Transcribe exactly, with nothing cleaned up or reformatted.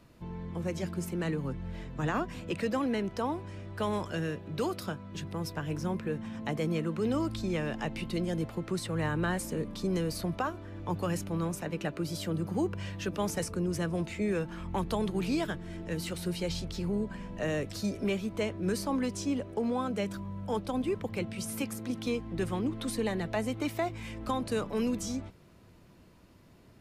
On va dire que c'est malheureux. Voilà. Et que dans le même temps, quand euh, d'autres, je pense par exemple à Daniel Obono, qui euh, a pu tenir des propos sur le Hamas euh, qui ne sont pas en correspondance avec la position du groupe. Je pense à ce que nous avons pu euh, entendre ou lire euh, sur Sofia Chikirou, euh, qui méritait, me semble-t-il, au moins d'être entendue pour qu'elle puisse s'expliquer devant nous. Tout cela n'a pas été fait. Quand euh, on nous dit